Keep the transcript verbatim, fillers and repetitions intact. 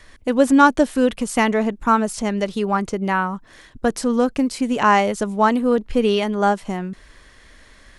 It was not the food Cassandra had promised him that he wanted now, but to look into the eyes of one who would pity and love him.